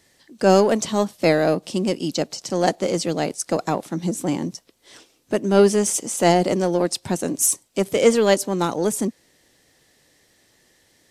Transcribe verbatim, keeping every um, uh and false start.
"Go and tell Pharaoh, king of Egypt, to let the Israelites go out from his land." But Moses said in the Lord's presence, "If the Israelites will not listen